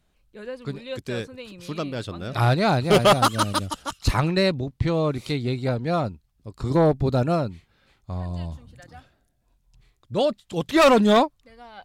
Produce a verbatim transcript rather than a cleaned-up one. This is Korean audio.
여자 좀 물렸죠 선생님이. 술 담배 하셨나요? 아니요 아니요 아니요 아니요 아니요. 장래 목표 이렇게 얘기하면 그거보다는 어. 너 어떻게 알았냐? 내가